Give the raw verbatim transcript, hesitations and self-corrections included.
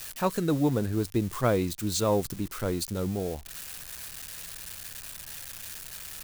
How can the woman who has been praised resolve to be praised no more?